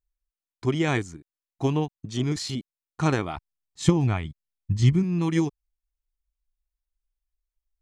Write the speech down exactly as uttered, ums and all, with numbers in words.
とりあえずこの地主彼は生涯自分の領